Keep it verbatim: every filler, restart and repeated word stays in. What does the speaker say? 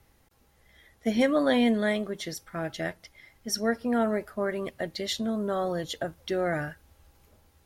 The Himalayan Languages Project is working on recording additional knowledge of Dura.